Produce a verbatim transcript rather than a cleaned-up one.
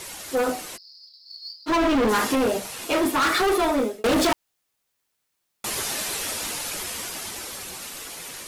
Well, holding him like that, it was like I was all in a major.